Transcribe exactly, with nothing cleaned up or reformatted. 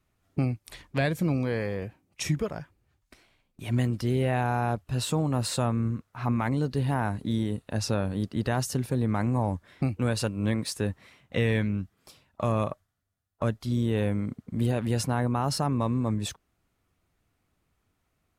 Mm. Hvad er det for nogle øh, typer, der er? Jamen, det er personer, som har manglet det her i, altså, i, i deres tilfælde i mange år. Mm. Nu er jeg så den yngste. Øhm, og og de, øhm, vi, har, vi har snakket meget sammen om, om vi skulle